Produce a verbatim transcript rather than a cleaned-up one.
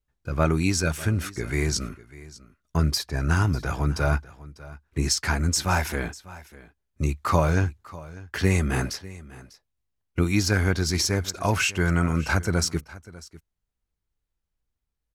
Da war Luisa fünf gewesen, und der Name darunter ließ keinen Zweifel. Nicole Clement. Luisa hörte sich selbst aufstöhnen und hatte das Gefühl,